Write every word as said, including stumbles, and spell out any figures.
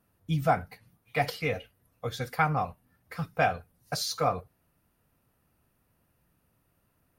Ifanc, gellir, oesoedd canol, capel, ysgol.